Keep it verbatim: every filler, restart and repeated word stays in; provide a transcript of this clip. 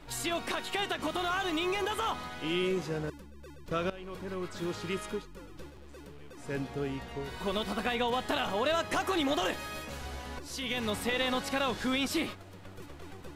詩を書き換えたことのある人間だぞ。いいじゃない。互いの手の内を知り尽くし戦闘行こう。この戦いが終わったら俺は過去に戻る。資源の精霊の力を封印し